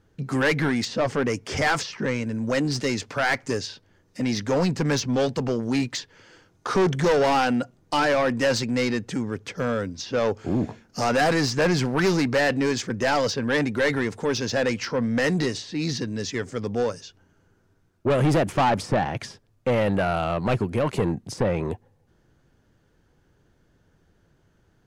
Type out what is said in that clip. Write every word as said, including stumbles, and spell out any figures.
Gregory suffered a calf strain in Wednesday's practice, and he's going to miss multiple weeks. Could go on I R designated to return. So uh, that is that is really bad news for Dallas. And Randy Gregory, of course, has had a tremendous season this year for the boys. Well, he's had five sacks, and uh, Michael Gehlken saying